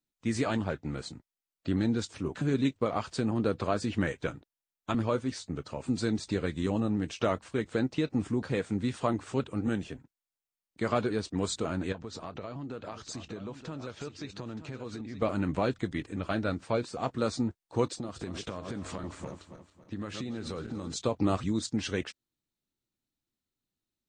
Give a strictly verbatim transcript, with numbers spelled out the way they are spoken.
die sie einhalten müssen. Die Mindestflughöhe liegt bei achtzehnhundertdreißig Metern. Am häufigsten betroffen sind die Regionen mit stark frequentierten Flughäfen wie Frankfurt und München. Gerade erst musste ein Airbus A dreihundertachtzig der Lufthansa vierzig Tonnen Kerosin über einem Waldgebiet in Rheinland-Pfalz ablassen, kurz nach dem Start in Frankfurt. Die Maschine sollte nonstop nach Houston schräg